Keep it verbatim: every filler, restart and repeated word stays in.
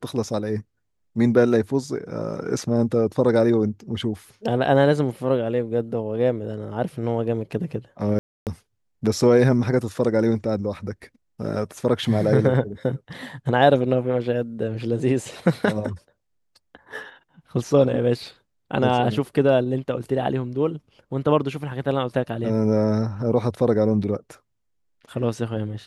تخلص على ايه؟ مين بقى اللي هيفوز؟ آه اسمع انت، اتفرج عليه وانت وشوف. انا انا لازم اتفرج عليه بجد، هو جامد، انا عارف ان هو جامد كده كده. آه بس هو ايه اهم حاجه تتفرج عليه وانت قاعد لوحدك، ما تتفرجش مع العيله وكده. انا عارف ان هو في مشاهد مش لذيذ. اه. خلصانه يا باشا. انا خلصان. هشوف كده اللي انت قلت لي عليهم دول، وانت برضو شوف الحاجات اللي انا قلت لك عليها. انا هروح اتفرج عليهم دلوقتي. خلاص يا اخويا، ماشي.